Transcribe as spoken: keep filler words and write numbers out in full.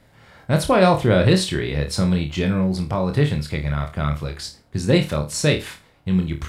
That's why all throughout history you had so many generals and politicians kicking off conflicts, because they felt safe. And when you